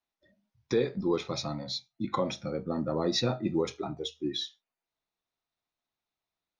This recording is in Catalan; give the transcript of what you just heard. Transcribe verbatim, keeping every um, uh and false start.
Té dues façanes i consta de planta baixa i dues plantes pis.